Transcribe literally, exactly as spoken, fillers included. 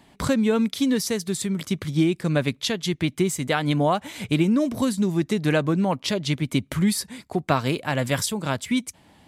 Premium qui ne cesse de se multiplier, comme avec ChatGPT ces derniers mois, et les nombreuses nouveautés de l'abonnement ChatGPT plus comparé à la version gratuite.